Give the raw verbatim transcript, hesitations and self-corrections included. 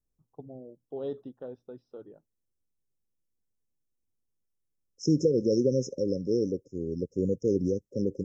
como poética esta historia. Sí, claro, ya digamos, hablando de lo que, lo que uno podría, con lo que